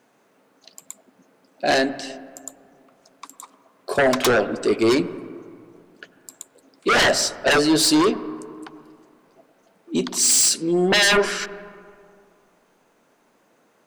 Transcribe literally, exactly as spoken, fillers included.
and control it again. Yes, as you see, it's more